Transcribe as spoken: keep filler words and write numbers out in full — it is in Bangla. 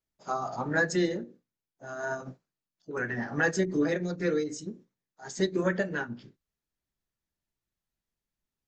আহ, আমরা যে আহ কি বলে এটা? আমরা যে গ্রহের মধ্যে রয়েছি, আর সেই গ্রহটার নাম কি?